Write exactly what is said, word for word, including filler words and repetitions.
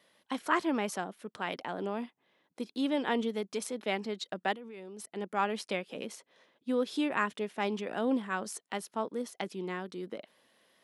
"I flatter myself," replied Eleanor, "that even under the disadvantage of better rooms and a broader staircase, you will hereafter find your own house as faultless as you now do this."